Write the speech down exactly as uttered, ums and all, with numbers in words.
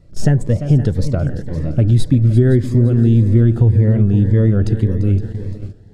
sense the hint of a stutter. Like, you speak very fluently, very coherently, very articulately.